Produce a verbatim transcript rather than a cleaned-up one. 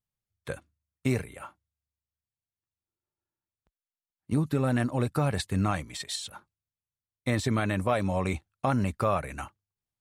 Tö. Irja. Juutilainen oli kahdesti naimisissa. Ensimmäinen vaimo oli Anni Kaarina,